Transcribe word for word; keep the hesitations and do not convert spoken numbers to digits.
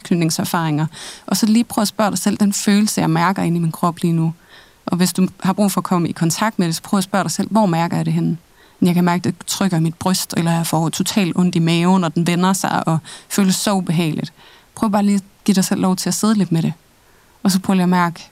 tilknytningserfaringer, og så lige prøv at spørge dig selv, den følelse, jeg mærker inde i min krop lige nu. Og hvis du har brug for at komme i kontakt med det, så prøv at spørge dig selv, hvor mærker jeg det henne? Jeg kan mærke, at det trykker i mit bryst, eller jeg får totalt ondt i maven, og den vender sig, og føles så ubehageligt. Prøv bare lige at give dig selv lov til at sidde lidt med det. Og så prøv lige at mærke,